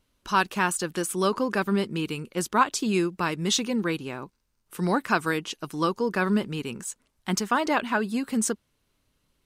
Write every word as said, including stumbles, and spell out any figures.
Podcast of this local government meeting is brought to you by Michigan Radio. For more coverage of local government meetings and to find out how you can support